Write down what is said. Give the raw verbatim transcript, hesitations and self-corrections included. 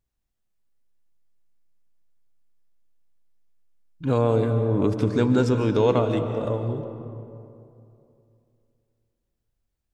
اه يعني كنت بتلاقيهم نزلوا يدوروا عليك بقى.